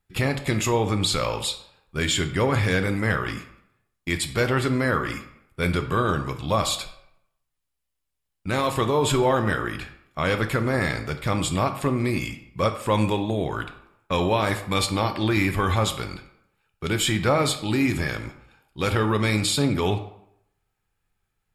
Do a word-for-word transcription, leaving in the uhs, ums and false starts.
can't control themselves, they should go ahead and marry. It's better to marry than to burn with lust. Now for those who are married, I have a command that comes not from me, but from the Lord. A wife must not leave her husband. But if she does leave him, let her remain single